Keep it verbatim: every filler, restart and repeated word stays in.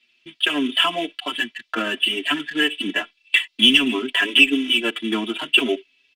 이 점 삼오 퍼센트까지 상승을 했습니다. 이 년물 단기금리 같은 경우도 사 점 오